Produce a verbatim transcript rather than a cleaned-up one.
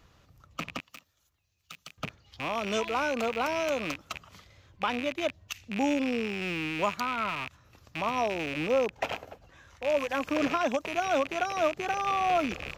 Đó, nợpឡើងnợpឡើងបាញ់វាទៀតប៊ូងវ៉ាហាមកងើបអូវាđangខ្លួនហើយហត់ទៀតហើយហត់ទៀតហើយហត់ទៀតហើយ